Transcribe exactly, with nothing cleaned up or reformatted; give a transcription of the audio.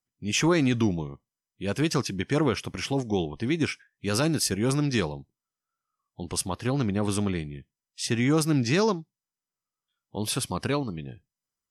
Ничего я не думаю. Я ответил тебе первое, что пришло в голову. Ты видишь, я занят серьезным делом. Он посмотрел на меня в изумлении. Серьезным делом? Он все смотрел на меня.